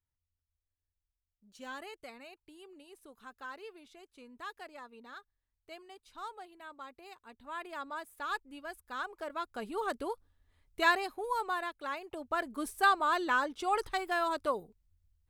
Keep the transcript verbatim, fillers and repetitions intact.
જ્યારે તેણે ટીમની સુખાકારી વિશે ચિંતા કર્યા વિના તેમને છ મહિના માટે અઠવાડિયામાં સાત દિવસ કામ કરવા કહ્યું હતું, ત્યારે હું અમારા ક્લાયન્ટ પર ગુસ્સામાં લાલચોળ થઈ ગયો હતો.